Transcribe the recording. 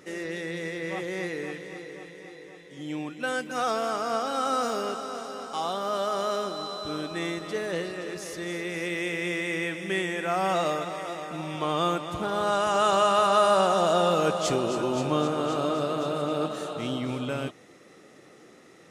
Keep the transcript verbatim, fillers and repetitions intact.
यूं लगा आपने जैसे मेरा माथा चूमा।